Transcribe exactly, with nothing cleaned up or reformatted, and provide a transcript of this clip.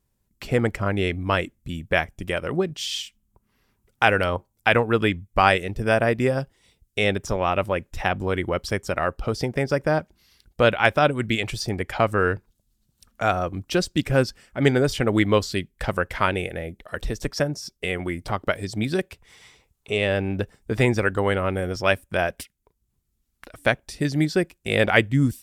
Kim and Kanye might be back together, which I don't know. I don't really buy into that idea. And it's a lot of like tabloidy websites that are posting things like that. But I thought it would be interesting to cover um, just because, I mean, in this channel, we mostly cover Kanye in an artistic sense, and we talk about his music and the things that are going on in his life that affect his music. And I do